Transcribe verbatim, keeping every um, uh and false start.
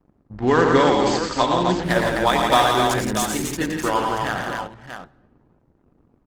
Burgos commonly have white bodies and distinctive brown hair.